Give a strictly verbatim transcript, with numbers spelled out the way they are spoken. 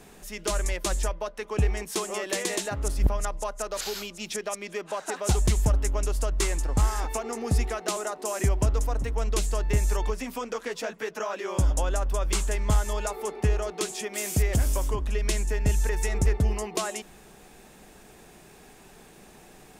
Si dorme, faccio a botte con le menzogne. Okay. Lei nel letto si fa una botta, dopo mi dice dammi due botte. Vado più forte quando sto dentro. Fanno musica da oratorio, vado forte quando sto dentro, così in fondo che c'è il petrolio. Ho la tua vita in mano, la fotterò dolcemente. Poco clemente nel presente, tu non vali.